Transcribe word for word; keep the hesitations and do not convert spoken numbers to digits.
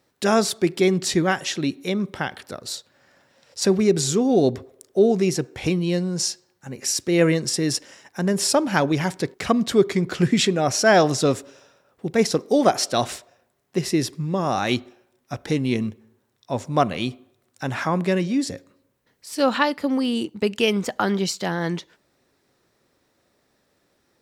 does begin to actually impact us. So we absorb all these opinions and experiences, and then somehow we have to come to a conclusion ourselves of, well, based on all that stuff, this is my opinion of money and how I'm going to use it. So how can we begin to understand